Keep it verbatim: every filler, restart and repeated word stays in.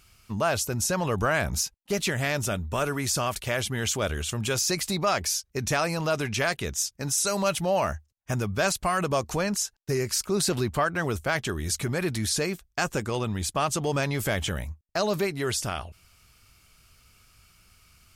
less than similar brands. Get your hands on buttery soft cashmere sweaters from just sixty bucks, Italian leather jackets, and so much more. And the best part about Quince, they exclusively partner with factories committed to safe, ethical, and responsible manufacturing. Elevate your style